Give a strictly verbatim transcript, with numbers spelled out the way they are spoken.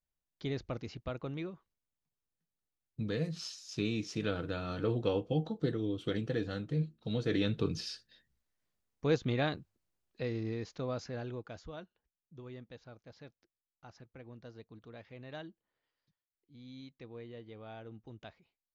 ¿Quieres participar conmigo? ¿Ves? Sí, sí, la verdad lo he jugado poco, pero suena interesante. ¿Cómo sería entonces? Pues mira, eh, esto va a ser algo casual. Voy a empezarte a hacer, a hacer preguntas de cultura general y te voy a llevar un puntaje.